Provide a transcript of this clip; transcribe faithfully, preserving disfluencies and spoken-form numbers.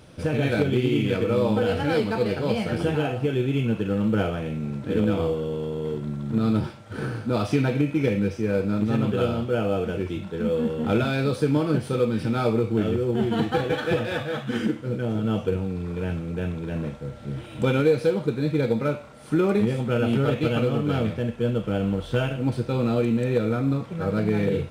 San García Oliveri, broma, hacía un montón de cosas. San García Oliveri no te lo nombraba en... Pero no, no, no, no, hacía una crítica y decía... No, no, no te lo nombraba Brad Pitt, pero... Hablaba de doce monos y solo mencionaba a Bruce Willis. Bruce Willis. No, no, pero un gran, gran, gran actor. Sí. Bueno, Leo, sabemos que tenés que ir a comprar flores. Voy a comprar las flores para Norma, me están esperando para almorzar. Hemos estado una hora y media hablando, la verdad que...